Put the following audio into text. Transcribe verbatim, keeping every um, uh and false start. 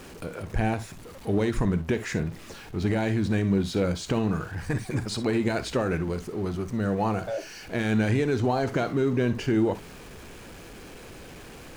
a path away from addiction. It was a guy whose name was uh, Stoner, and that's the way he got started with was with marijuana. And uh, he and his wife got moved into